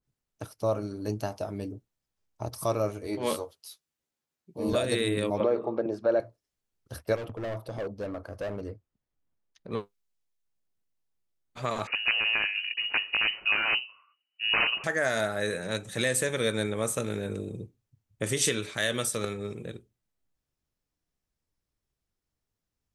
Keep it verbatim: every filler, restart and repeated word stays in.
تختار اللي انت هتعمله، هتقرر ايه هو بالظبط؟ يعني والله. دلوقتي الموضوع يكون بالنسبة لك الاختيارات كلها مفتوحة قدامك، هتعمل ايه؟ هو حاجة تخليها أسافر غير إن مثلا ال... مفيش الحياة مثلا